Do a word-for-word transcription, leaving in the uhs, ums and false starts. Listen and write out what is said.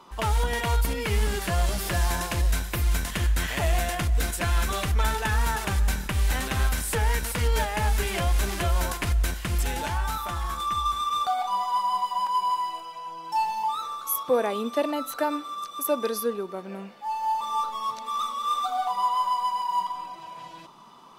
Owe it all to you, 'cause I had the time of my life, and I've searched through every open door till I found. Spora internetska za brzo ljubavnu.